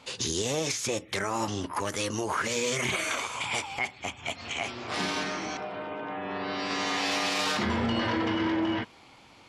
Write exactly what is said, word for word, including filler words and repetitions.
Y ese tronco de mujer...